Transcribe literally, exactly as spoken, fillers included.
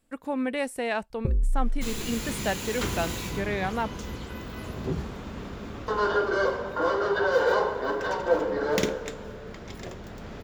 Hur kommer det sig att de samtidigt inte stärker upp den gröna?